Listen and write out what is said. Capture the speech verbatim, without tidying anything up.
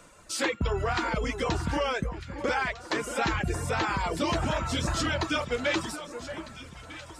Shake the ride, we go front, back, and side to side. Some folks just tripped up and make you